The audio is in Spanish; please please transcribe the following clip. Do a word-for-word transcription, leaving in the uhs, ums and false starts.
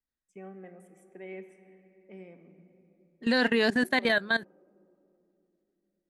menos estrés, em, Los ríos estarían más,